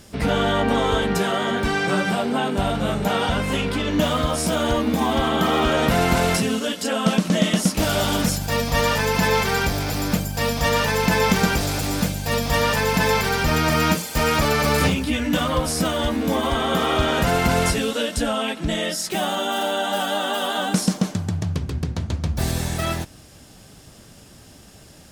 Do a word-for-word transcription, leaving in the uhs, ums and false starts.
Come undone, la la la la la, think you know someone, till the darkness comes. Think you know someone, till the darkness comes.